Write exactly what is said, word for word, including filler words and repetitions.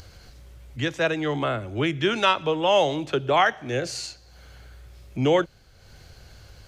Get that in your mind. We do not belong to darkness, nor